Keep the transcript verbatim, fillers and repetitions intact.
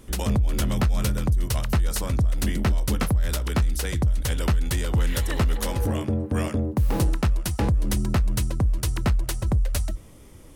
One one, them a go on, let them too hot for your suntan. We walk with the fire that we name Satan. Ella when they when that's where we come from. Run.